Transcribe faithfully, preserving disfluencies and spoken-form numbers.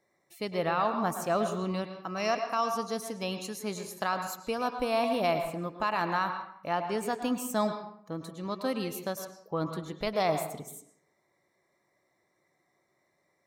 Federal Maciel Júnior, a maior causa de acidentes registrados pela P R F no Paraná é a desatenção, tanto de motoristas quanto de pedestres.